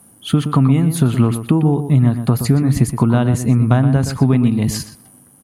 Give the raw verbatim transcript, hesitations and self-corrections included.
Sus comienzos los tuvo en actuaciones escolares en bandas juveniles.